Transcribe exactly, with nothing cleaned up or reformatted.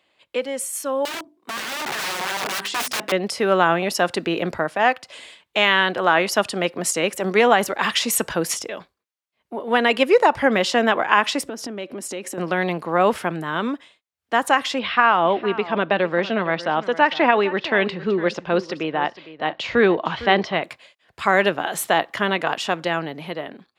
It is so actually step into allowing yourself to be imperfect and allow yourself to make mistakes and realize we're actually supposed to. When I give you that permission that we're actually supposed to make mistakes and learn and grow from them, that's actually how, how we become a better version of ourselves. That's actually how we return to who we're supposed to be, that, that true, authentic part of us that kind of got shoved down and hidden.